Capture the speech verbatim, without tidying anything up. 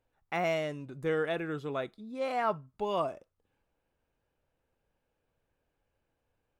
And their editors are like, yeah, but